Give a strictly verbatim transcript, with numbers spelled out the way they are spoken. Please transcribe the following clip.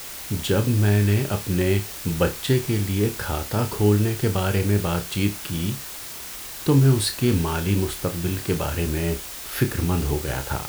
جب میں نے اپنے بچے کے لیے کھاتہ کھولنے کے بارے میں بات چیت کی تو میں اس کے مالی مستقبل کے بارے میں فکر مند ہو گیا تھا۔